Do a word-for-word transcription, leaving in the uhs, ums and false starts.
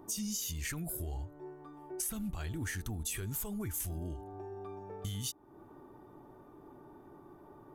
惊喜生活，三百六十度全方位服务。一